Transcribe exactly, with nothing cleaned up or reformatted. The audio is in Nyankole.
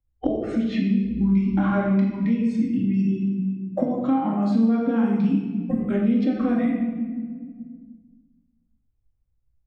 Obufuki buri aha biringurizi ibiri konka amazooba agandi niganyekya kare.